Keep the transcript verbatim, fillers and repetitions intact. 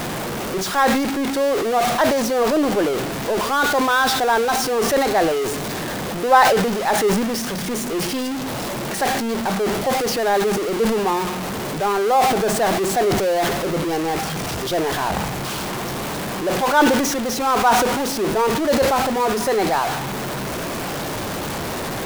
Il traduit plutôt notre adhésion renouvelée au grand hommage que la nation sénégalaise doit et dédie à ses illustres fils et filles qui s'activent avec professionnalisme et dévouement dans l'offre de services sanitaires et de bien-être général. Le programme de distribution va se poursuivre dans tous les départements du Sénégal.